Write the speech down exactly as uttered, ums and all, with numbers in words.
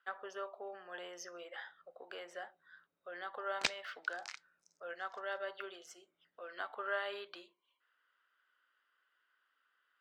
ennaku z'okuwummula eziwera okugeza olunaku lwa meefuga, olunaku lw'abajulizi, olunaku lwa Idi,